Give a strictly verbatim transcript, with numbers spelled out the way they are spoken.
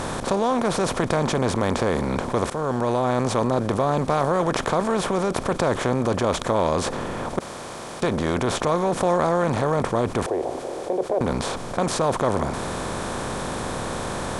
So long as this pretension is maintained, with a firm reliance on that divine power which covers with its protection the just cause, we continue to struggle for our inherent right to freedom, independence, and self-government.